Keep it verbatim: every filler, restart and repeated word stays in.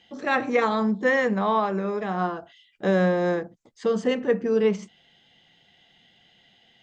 Contrariante, no? Allora eh, sono sempre più restie